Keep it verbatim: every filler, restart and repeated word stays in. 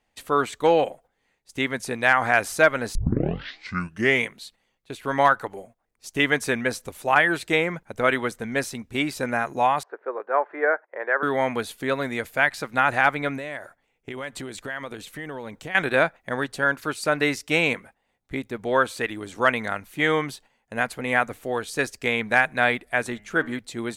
first goal. Stevenson now has seven assists in two games. Just remarkable. Stevenson missed the Flyers game. I thought he was the missing piece in that loss to Philadelphia, and everyone was feeling the effects of not having him there. He went to his grandmother's funeral in Canada and returned for Sunday's game. Pete DeBoer said he was running on fumes, and that's when he had the four-assist game that night as a tribute to his